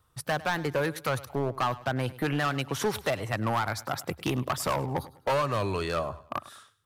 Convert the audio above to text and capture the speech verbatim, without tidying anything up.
jos tämä bändit on yksitoista kuukautta, niin kyllä ne on niinku suhteellisen nuoresta asti kimpas ollut. On ollut, joo.